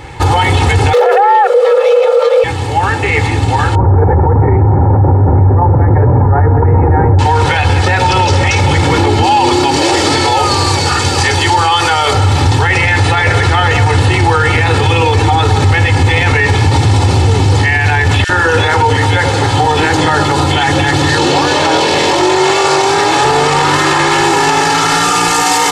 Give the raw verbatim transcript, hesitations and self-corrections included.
Warren Davies, Warren. Corvette. That little tangling with the wall a couple weeks ago. If you were on the right-hand side of the car, you would see where he has a little cosmetic damage. And I'm sure that will be fixed before that car comes back next year. Warren.